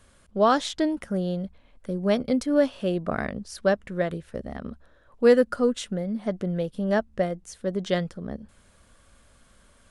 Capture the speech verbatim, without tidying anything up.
Washed and clean, they went into a hay barn swept ready for them, where the coachman had been making up beds for the gentlemen.